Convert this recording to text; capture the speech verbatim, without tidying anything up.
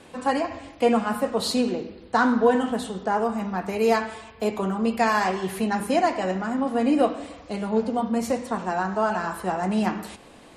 que nos hace posible tan buenos resultados en materia económica y financiera que además hemos venido en los últimos meses trasladando a la ciudadanía.